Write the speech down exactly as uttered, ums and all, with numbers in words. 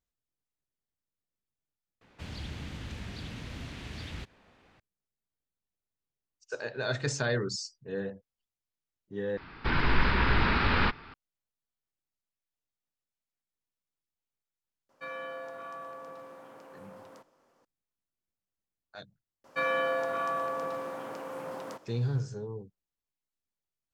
Acho que é Cyrus. É, e é, tem razão.